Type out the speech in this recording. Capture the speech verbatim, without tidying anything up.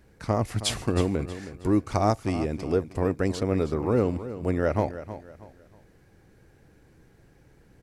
conference room and brew coffee and to live, bring someone into the room when you're at home.